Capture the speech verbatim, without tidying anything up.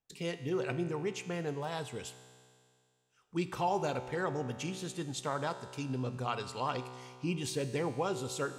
can't do it. I mean, the rich man and Lazarus, we call that a parable, but Jesus didn't start out the kingdom of God as like. He just said there was a certain